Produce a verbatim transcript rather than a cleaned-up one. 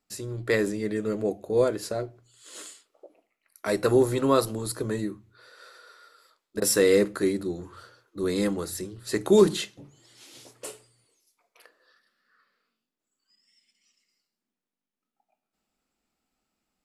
assim, um pezinho ali no emocore, sabe? Aí tava ouvindo umas músicas meio dessa época aí do, do emo, assim. Você curte?